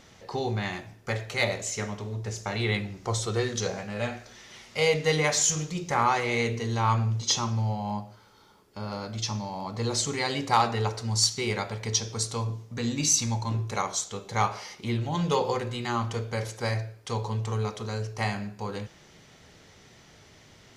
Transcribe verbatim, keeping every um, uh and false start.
come perché siano dovute sparire in un posto del genere, e delle assurdità e della, diciamo, eh, diciamo, della surrealità dell'atmosfera, perché c'è questo bellissimo contrasto tra il mondo ordinato e perfetto, controllato dal tempo, del